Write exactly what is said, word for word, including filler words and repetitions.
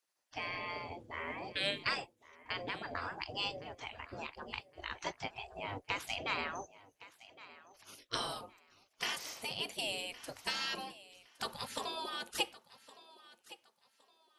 Chà, đấy. Ừm. Ê, à, nếu mà nói bạn nghe nhiều thể loại nhạc mà bạn bạn thích thì bạn nhờ ca sĩ nào? Ờ, ca sĩ thì thực ra tôi cũng không ờ, thích